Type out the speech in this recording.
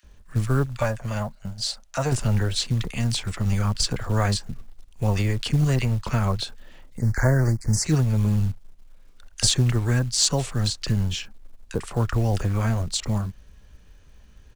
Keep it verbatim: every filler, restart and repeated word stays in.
Reverbed by the mountains, other thunder seemed to answer from the opposite horizon, while the accumulating clouds, entirely concealing the moon, assumed a red, sulphurous tinge that foretold a violent storm.